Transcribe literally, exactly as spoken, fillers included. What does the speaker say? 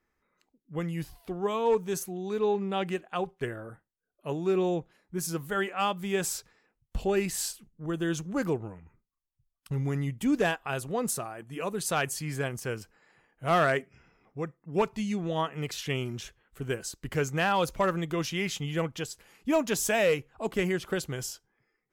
when you throw this little nugget out there, a little, this is a very obvious place where there's wiggle room. And when you do that as one side, the other side sees that and says, all right, what what do you want in exchange for this? Because now as part of a negotiation, you don't just you don't just say, okay, here's Christmas.